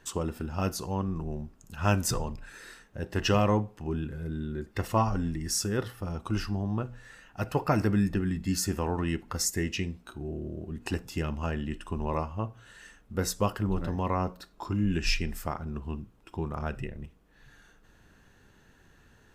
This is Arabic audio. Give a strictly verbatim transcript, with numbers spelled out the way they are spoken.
سوالف الهاندز اون وهاندز اون التجارب والتفاعل اللي يصير، فكلش مهمة. أتوقع ال دبليو دبليو دي سي ضروري يبقى ستيجينج والثلاث أيام هاي اللي تكون وراها، بس باقي المؤتمرات كلش ينفع أنه تكون عادي يعني.